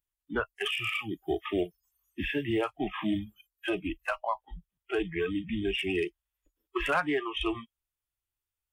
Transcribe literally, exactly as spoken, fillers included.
na esusu nkofo ise de yakofu sabi yakwa aduane bi na so ye osade no so